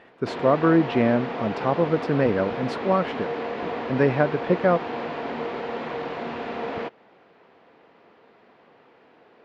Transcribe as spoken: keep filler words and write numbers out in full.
the strawberry jam on top of a tomato and squashed it, and they had to pick out